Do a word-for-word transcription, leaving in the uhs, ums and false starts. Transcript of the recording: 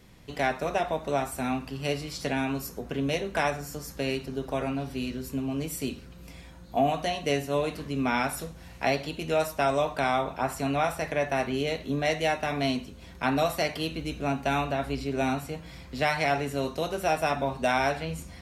A toda a população que registramos o primeiro caso suspeito do coronavírus no município. Ontem, dezoito de março, a equipe do hospital local acionou a secretaria e imediatamente a nossa equipe de plantão da vigilância já realizou todas as abordagens